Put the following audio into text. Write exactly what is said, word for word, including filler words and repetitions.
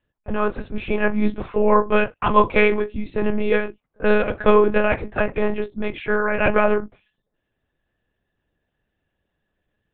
I know it's this machine I've used before, but I'm okay with you sending me a, a, a code that I can type in just to make sure, right? I'd rather